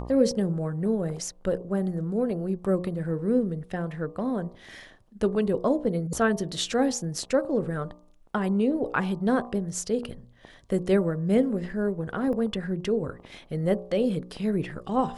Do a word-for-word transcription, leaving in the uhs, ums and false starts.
There was no more noise, but when in the morning we broke into her room and found her gone, the window open and signs of distress and struggle around, I knew I had not been mistaken, that there were men with her when I went to her door, and that they had carried her off.